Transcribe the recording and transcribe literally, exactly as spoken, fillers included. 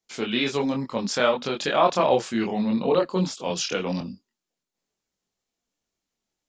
für Lesungen, Konzerte, Theateraufführungen oder Kunstausstellungen.